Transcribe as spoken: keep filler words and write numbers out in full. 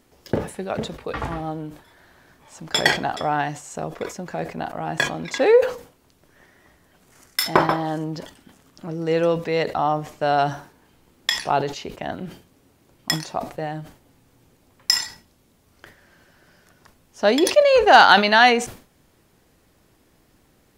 I forgot to put on some coconut rice, so I'll put some coconut rice on too. And a little bit of the butter chicken on top there. So you can either, I mean, I